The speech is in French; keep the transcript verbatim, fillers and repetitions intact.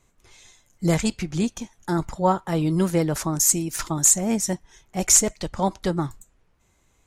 La République, en proie à une nouvelle offensive française, accepte promptement.